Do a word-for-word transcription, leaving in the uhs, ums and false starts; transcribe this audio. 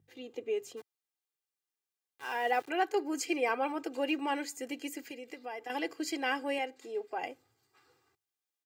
ফ্রিতে পেয়েছি। আর আপনারা তো বুঝেনি, আমার মতো গরিব মানুষ যদি কিছু ফ্রিতে পায় তাহলে খুশি না হয়ে আর কি উপায়।